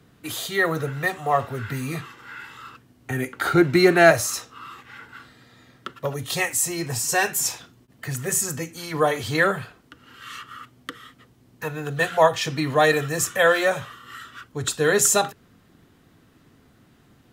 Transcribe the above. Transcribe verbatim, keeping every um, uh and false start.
here where the mint mark would be. And it could be an S. But we can't see the cents because this is the E right here. And then the mint mark should be right in this area, which there is something.